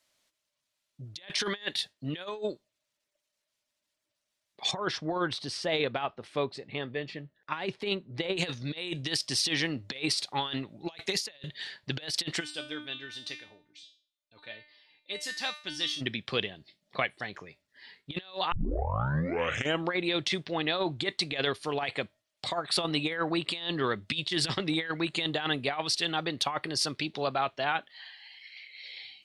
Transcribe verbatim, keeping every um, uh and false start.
detriment, no harsh words to say about the folks at Hamvention. I think they have made this decision based on, like they said, the best interest of their vendors and ticket holders. Okay? It's a tough position to be put in, quite frankly. You know, I, Ham Radio two point oh get together for like a Parks on the Air weekend or a Beaches on the Air weekend down in Galveston. I've been talking to some people about that.